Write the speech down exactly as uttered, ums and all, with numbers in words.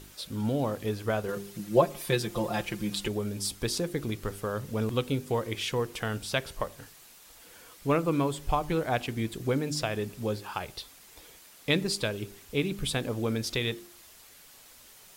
more is rather what physical attributes do women specifically prefer when looking for a short-term sex partner. One of the most popular attributes women cited was height. In the study, eighty percent of women stated